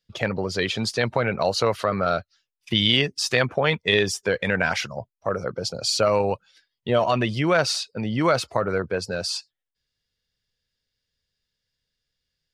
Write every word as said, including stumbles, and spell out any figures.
cannibalization standpoint and also from a fee standpoint is the international part of their business. So, you know, on the U S and the U S part of their business,